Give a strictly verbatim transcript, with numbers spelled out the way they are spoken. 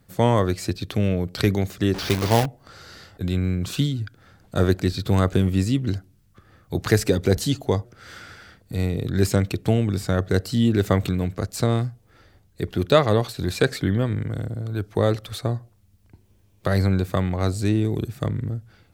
enfant avec ses tétons très gonflés, très grands, d'une fille avec les tétons à peine visibles, ou presque aplatis, quoi. Et les seins qui tombent, les seins aplatis, les femmes qui n'ont pas de seins. Et plus tard, alors, c'est le sexe lui-même, euh, les poils, tout ça. Par exemple, les femmes rasées ou les femmes